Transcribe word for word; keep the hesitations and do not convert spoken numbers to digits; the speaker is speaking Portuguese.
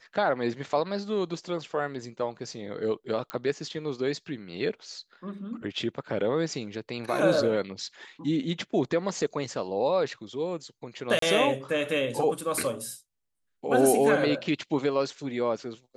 Cara, mas me fala mais do- dos Transformers, então, que assim, eu, eu acabei assistindo os dois primeiros, Uhum. curti pra caramba, mas assim, já tem vários Cara, anos. E, e, tipo, tem uma sequência lógica, os outros, continuação, tem, tem, tem, são ou, continuações. Mas ou, assim, ou é meio cara, que, tipo, Velozes e Furiosos,